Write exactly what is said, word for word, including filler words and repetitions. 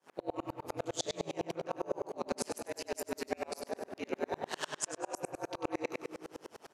Он в нарушение Трудового кодекса, статья сто девяносто первая, согласно которой